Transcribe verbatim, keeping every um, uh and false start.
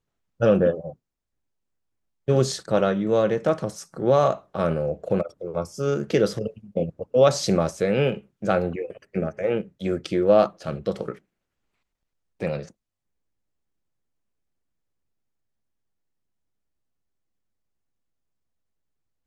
なので、上司から言われたタスクは、あの、こなしますけど、それ以外のことはしません。残業はしません。有給はちゃんと取るって感じです。